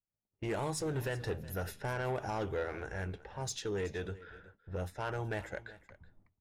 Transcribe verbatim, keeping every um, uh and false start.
He also invented the Fano algorithm and postulated the Fano metric.